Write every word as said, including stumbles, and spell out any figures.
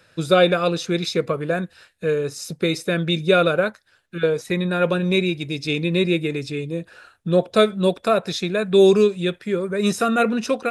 Uzayla alışveriş yapabilen, e, Space'ten bilgi alarak e, senin arabanın nereye gideceğini, nereye geleceğini nokta nokta atışıyla doğru yapıyor ve insanlar bunu çok